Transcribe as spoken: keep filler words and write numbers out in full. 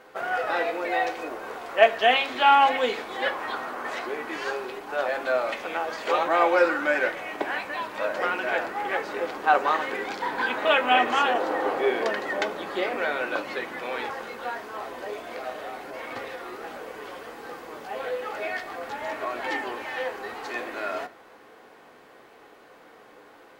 That's James John Williams. Yep. And uh, Ron Weathers made a. How to monitor it? You could run mine. Good. You can round it up six points. On people in. Uh,